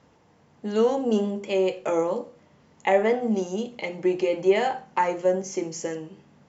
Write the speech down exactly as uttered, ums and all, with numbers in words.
Lu Ming Teh Earl Aaron Lee and Brigadier Ivan Simson